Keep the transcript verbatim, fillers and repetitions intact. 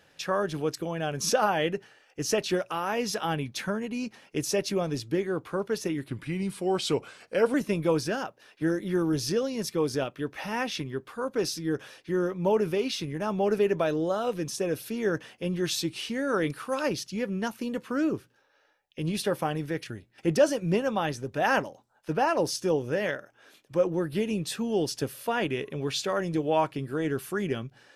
charge of what's going on inside. It sets your eyes on eternity. It sets you on this bigger purpose that you're competing for. So everything goes up. Your, your resilience goes up, your passion, your purpose, your, your motivation. You're now motivated by love instead of fear, and you're secure in Christ. You have nothing to prove, and you start finding victory. It doesn't minimize the battle. The battle's still there, but we're getting tools to fight it, and we're starting to walk in greater freedom